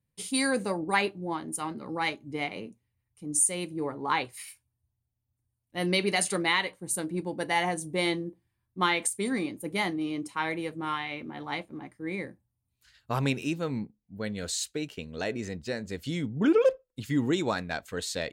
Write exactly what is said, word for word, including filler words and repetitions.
hear the right ones on the right day can save your life. And maybe that's dramatic for some people, but that has been my experience, again, the entirety of my, my life and my career. I mean, even when you're speaking, ladies and gents, if you if you rewind that for a sec,